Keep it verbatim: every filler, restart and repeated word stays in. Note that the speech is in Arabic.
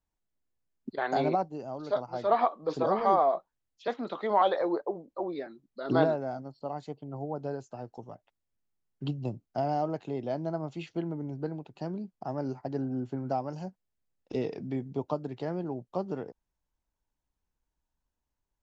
انا يعني بعد اقول بص- لك على حاجه بصراحه في الاول. بصراحه شايف ان تقييمه عالي قوي قوي قوي يعني لا بامانه. لا، انا الصراحه شايف ان هو ده اللي يستحقه فعلا جدا. انا اقول لك ليه، لان انا ما فيش فيلم بالنسبه لي متكامل عمل الحاجه اللي الفيلم ده عملها، إيه، ب- بقدر كامل وبقدر